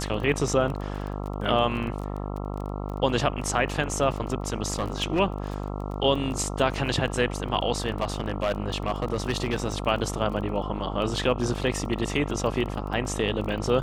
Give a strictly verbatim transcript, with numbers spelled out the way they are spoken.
Das kann ein Rätsel sein. Ja. Ähm, und ich habe ein Zeitfenster von siebzehn bis zwanzig Uhr. Und da kann ich halt selbst immer auswählen, was von den beiden ich mache. Das Wichtige ist, dass ich beides dreimal die Woche mache. Also ich glaube, diese Flexibilität ist auf jeden Fall eins der Elemente,